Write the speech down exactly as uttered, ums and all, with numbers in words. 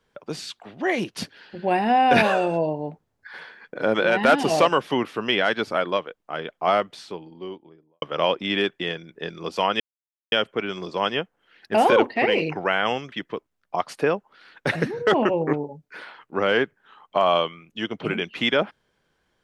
This is great. Wow. And, and that's a Wow. summer food for me. I just I love it. I absolutely love it. I'll eat it in in lasagna. I've put it in lasagna instead Oh, of putting okay. ground. You put oxtail, Oh, right? Um, you can put it in in pita.